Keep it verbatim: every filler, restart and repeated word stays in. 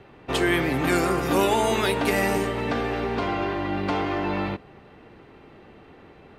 Dreaming of home again.